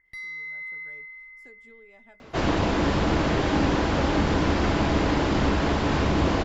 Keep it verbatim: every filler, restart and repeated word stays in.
Mercury in retrograde. So Julia, have you